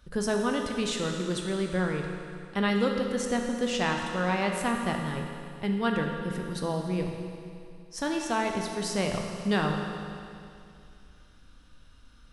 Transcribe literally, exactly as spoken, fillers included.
because I wanted to be sure he was really buried, and I looked at the step of the shaft where I had sat that night, and wondered if it was all real. Sunnyside is for sale. No,